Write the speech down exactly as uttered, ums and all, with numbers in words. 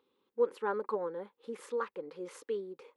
Once round the corner, he slackened his speed.